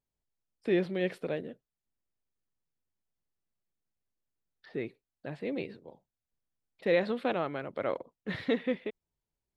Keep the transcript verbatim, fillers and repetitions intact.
Sí, es muy extraña. Sí, así mismo. Serías un fenómeno, pero...